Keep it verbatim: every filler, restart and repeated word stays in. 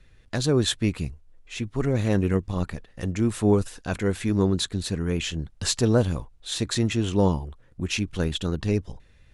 As I was speaking, she put her hand in her pocket and drew forth, after a few moments' consideration, a stiletto six inches long, which she placed on the table.